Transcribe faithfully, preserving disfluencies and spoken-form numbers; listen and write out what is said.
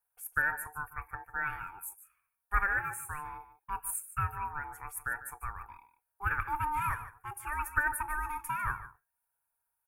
responsible for compliance, but honestly, it's everyone's responsibility. You don't even know, it's your responsibility too.